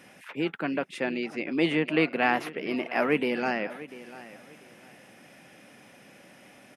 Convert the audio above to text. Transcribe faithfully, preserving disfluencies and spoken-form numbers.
Heat conduction is immediately grasped in everyday life.